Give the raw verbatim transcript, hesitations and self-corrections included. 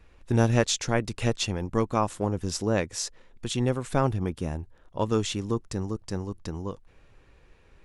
The nuthatch tried to catch him and broke off one of his legs, but she never found him again, although she looked and looked and looked and looked.